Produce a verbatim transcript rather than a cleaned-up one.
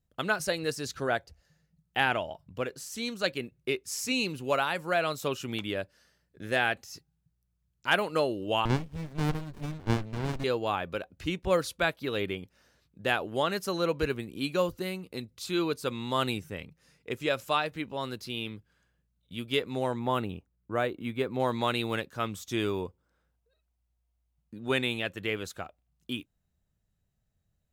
I'm not saying this is correct at all, but it seems like an, it seems what I've read on social media that I don't know why, why, but people are speculating that one, it's a little bit of an ego thing, and two, it's a money thing. If you have five people on the team, you get more money, right? You get more money when it comes to winning at the Davis Cup. Eat.